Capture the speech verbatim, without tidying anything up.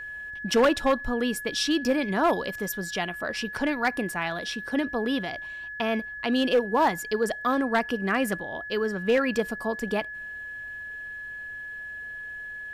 Joy told police that she didn't know if this was Jennifer. She couldn't reconcile it. She couldn't believe it. And I mean, it was. It was unrecognizable. It was very difficult to get